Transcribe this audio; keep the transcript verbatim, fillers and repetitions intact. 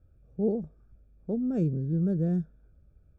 Hå, hva mener du med det?